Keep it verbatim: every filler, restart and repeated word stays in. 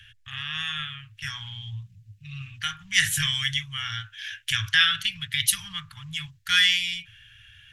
Ờ, kiểu ừ, tao cũng biết rồi nhưng mà kiểu tao thích mấy cái chỗ mà có nhiều cây